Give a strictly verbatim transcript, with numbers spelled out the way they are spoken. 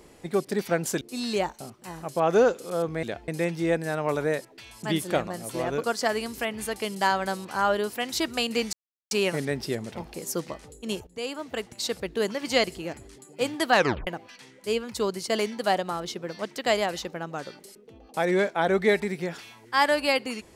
എനിക്ക് ഒത്തിരി ഫ്രണ്ട്സ് ഇല്ല. അപ്പൊ അത് മെയിൻറ്റെയിൻ ചെയ്യാൻ ഞാൻ വളരെ വീക്കാണ്. അപ്പൊ കുറച്ചധികം ഫ്രണ്ട്സ് ഒക്കെ ഉണ്ടാവണം, ആ ഒരു ഫ്രണ്ട്ഷിപ്പ് മെയിൻറ്റെയിൻ മെയിൻറ്റെയിൻ ചെയ്യാൻ പറ്റും. Okay, super. ഇനി ദൈവം പ്രത്യക്ഷപ്പെട്ടു എന്ന് വിചാരിക്കുക, എന്ത് വരം വേണം? ദൈവം ചോദിച്ചാൽ എന്ത് വരം ആവശ്യപ്പെടും? ഒറ്റ കാര്യം ആവശ്യപ്പെടാൻ പാടുള്ളൂ. ആരോഗ്യമായിട്ടിരിക്കുക. ആരോഗ്യമായിട്ടിരിക്കുക